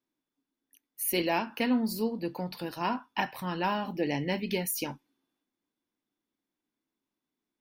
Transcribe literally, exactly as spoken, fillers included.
C'est là qu'Alonso de Contreras apprend l'art de la navigation.